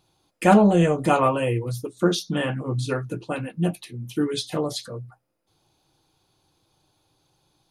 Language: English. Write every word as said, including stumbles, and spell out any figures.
Galileo Galilei was the first man who observed the planet Neptune through his telescope.